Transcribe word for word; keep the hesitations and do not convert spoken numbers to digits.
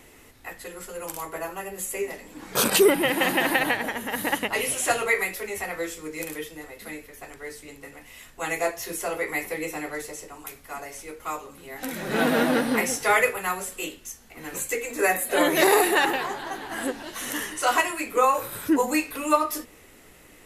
Actually, with a little more, but I'm not going to say that anymore. I used to celebrate my twentieth anniversary with Univision, then my twenty-fifth anniversary, and then my, when I got to celebrate my thirtieth anniversary, I said, oh my God, I see a problem here. I started when I was eight, and I'm sticking to that story. So how did we grow? Well, we grew out to